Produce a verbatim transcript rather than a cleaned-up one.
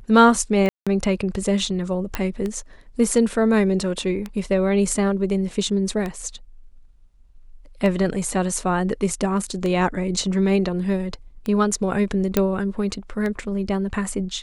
The masked man, having taken possession of all the papers, listened for a moment or two if there were any sound within the Fisherman's Rest. Evidently satisfied that this dastardly outrage had remained unheard, he once more opened the door and pointed peremptorily down the passage.